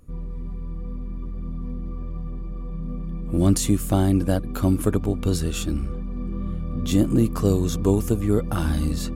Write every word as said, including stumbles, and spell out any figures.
Once you find that comfortable position, gently close both of your eyes